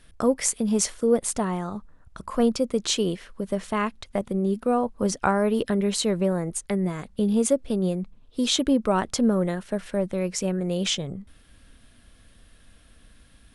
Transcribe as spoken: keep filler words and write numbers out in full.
Oakes, in his fluent style, acquainted the chief with the fact that the Negro was already under surveillance and that, in his opinion, he should be brought to Mona for further examination.